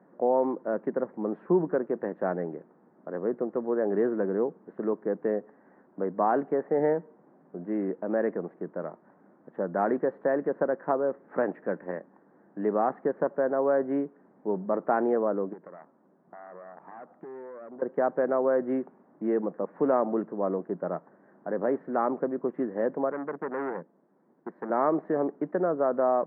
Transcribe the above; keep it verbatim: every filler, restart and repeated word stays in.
कौम की तरफ मंसूब करके पहचानेंगे। अरे भाई तुम तो बोले अंग्रेज़ लग रहे हो, जैसे लोग कहते हैं भाई बाल कैसे हैं जी, अमेरिकन की तरह। अच्छा, दाढ़ी का स्टाइल कैसा रखा हुआ है, फ्रेंच कट है। लिबास कैसा पहना हुआ है जी, वो बरतानिया वालों की तरह। और हाथ के अंदर क्या पहना हुआ है जी, ये मतलब फुला मुल्क वालों की तरह। अरे भाई इस्लाम का भी कोई चीज़ है तुम्हारे अंदर पे नहीं है। इस्लाम से हम इतना ज़्यादा